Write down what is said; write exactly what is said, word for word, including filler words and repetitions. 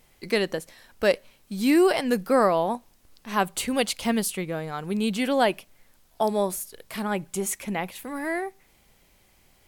You're good at this. But you and the girl have too much chemistry going on. We need you to, like, almost kind of, like, disconnect from her.